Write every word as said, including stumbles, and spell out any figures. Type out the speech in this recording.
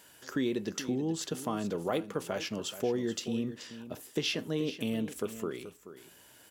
created the tools to find the right professionals for your team efficiently and for free.